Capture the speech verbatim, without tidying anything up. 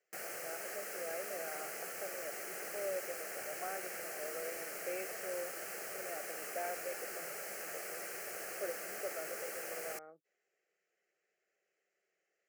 da mucha ansiedad y me da hasta nerviosismo de que me como mal, de que me duele en el pecho, que me da taquicardia, que son entonces por eso es importante porque en verdad